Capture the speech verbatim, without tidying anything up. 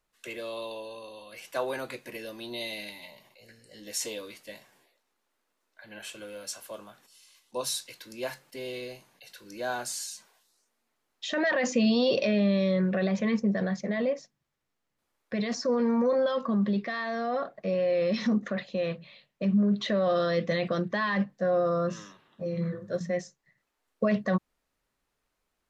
pero está bueno que predomine el, el deseo, ¿viste? Al menos yo lo veo de esa forma. ¿Vos estudiaste, estudiás? Yo me recibí en Relaciones Internacionales, pero es un mundo complicado eh, porque es mucho de tener contactos, eh, entonces cuesta.